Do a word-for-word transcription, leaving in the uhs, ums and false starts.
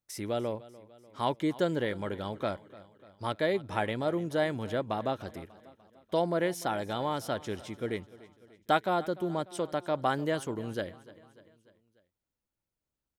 टॅक्सीवालो, हांव केतन रे, मडगांवकार. म्हाका एक भाडें मारूंक जाय म्हज्या बाबाखातीर. तो मरे साळगांवां आसा चर्चीकडेन. ताका आतां तूं मातसो ताका बांद्यां सोडूंक जाय.